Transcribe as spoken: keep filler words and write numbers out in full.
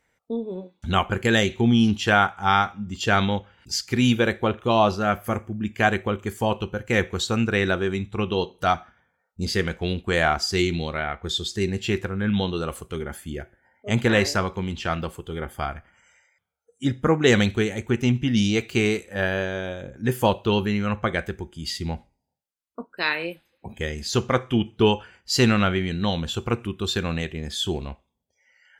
Uh-huh. No, perché lei comincia a, diciamo, scrivere qualcosa, far pubblicare qualche foto, perché questo André l'aveva introdotta insieme comunque a Seymour, a questo Stein eccetera, nel mondo della fotografia. Okay. E anche lei stava cominciando a fotografare. Il problema in quei, a quei tempi lì è che eh, le foto venivano pagate pochissimo. Ok. Ok, soprattutto se non avevi un nome, soprattutto se non eri nessuno.